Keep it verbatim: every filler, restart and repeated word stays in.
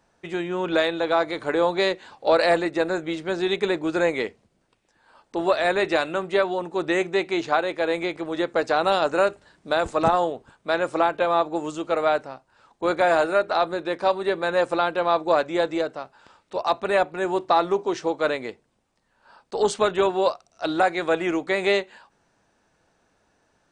जो यूं लाइन लगा के खड़े होंगे और अहले जन्नत बीच में से निकले गुजरेंगे तो वो अहले जहन्नम जो है वो उनको देख देख के इशारे करेंगे कि मुझे पहचाना हजरत, मैं फ़लाँ हूँ, मैंने फ़लाँ टाइम आपको वज़ू करवाया था। कोई कहे हजरत आपने देखा मुझे, मैंने फ़लाँ टाइम आपको हदिया दिया था। तो अपने अपने वो ताल्लुक़ को शो करेंगे। तो उस पर जो वो अल्लाह के वली रुकेंगे